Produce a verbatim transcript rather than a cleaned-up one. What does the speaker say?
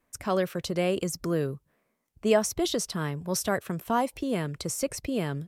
color for today is blue. The auspicious time will start from five p m to six p m